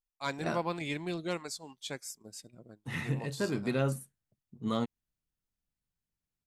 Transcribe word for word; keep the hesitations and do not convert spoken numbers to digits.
Anneni Ya babanı yirmi yıl görmesen unutacaksın mesela bence. E yirmi otuz tabii sene. biraz